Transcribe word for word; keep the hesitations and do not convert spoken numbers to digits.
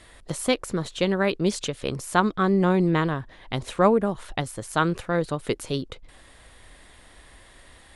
The sex must generate mischief in some unknown manner and throw it off as the sun throws off its heat.